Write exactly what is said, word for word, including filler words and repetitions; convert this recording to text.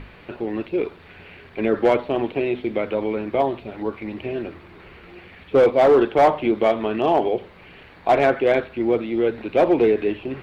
in the two. And they're bought simultaneously by Doubleday and Ballantine, working in tandem. So if I were to talk to you about my novel, I'd have to ask you whether you read the Doubleday edition